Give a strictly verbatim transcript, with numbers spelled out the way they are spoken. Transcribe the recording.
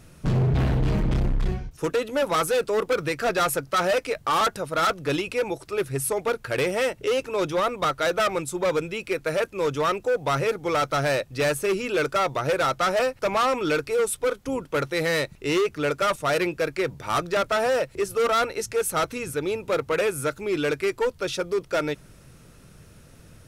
Footage में वाज़ेह तौर पर देखा जा सकता है कि आठ अफराद गली के मुख्तलिफ हिस्सों पर खड़े हैं। एक नौजवान बाकायदा मंसूबाबंदी के तहत नौजवान को बाहर बुलाता है। जैसे ही लड़का बाहर आता है, तमाम लड़के उस पर टूट पड़ते हैं। एक लड़का फायरिंग करके भाग जाता है। इस दौरान इसके साथी जमीन पर पड़े जख्मी लड़के को तशद्दुद का